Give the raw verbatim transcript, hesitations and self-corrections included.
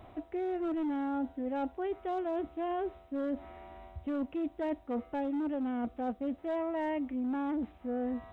Que Maranatha, poeta la chasse, Joe qui t'accompagne Maranatha, fait faire la grimace.